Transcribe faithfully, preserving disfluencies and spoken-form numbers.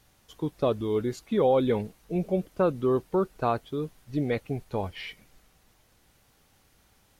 Escutadores que olham um computador portátil de Macintosh.